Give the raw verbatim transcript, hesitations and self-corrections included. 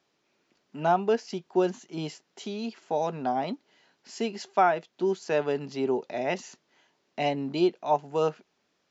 Number Sequence is T four nine six five two seven zero S and date of birth